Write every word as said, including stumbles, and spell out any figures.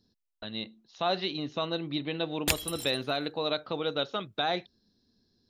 Hani sadece insanların birbirine vurmasını benzerlik olarak kabul edersem belki